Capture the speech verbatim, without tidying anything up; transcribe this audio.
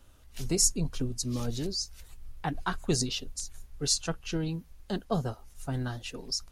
This includes mergers and acquisitions, restructuring, and other financials.